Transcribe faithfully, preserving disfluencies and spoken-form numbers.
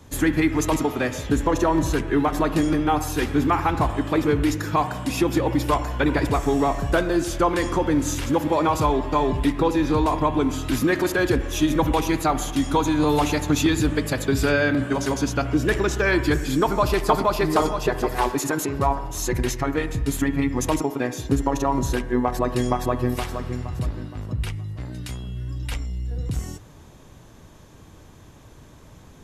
Three people responsible for this. There's Boris Johnson, who acts like him in Nazi. There's Matt Hancock, who plays with his cock. He shoves it up his frock, then he'll get his Blackpool rock. Then there's Dominic Cummings, he's nothing but an arsehole. He causes a lot of problems. There's Nicola Sturgeon, she's nothing but shit house. She causes a lot of shit, but she is a big tit. There's, um, who else is her sister? There's Nicola Sturgeon, she's nothing but shit, nothing but shit house. Check it out, this is M C Rock, sick of this COVID. There's three people responsible for this. There's Boris Johnson, who acts like him, acts like him, acts like him, acts like him.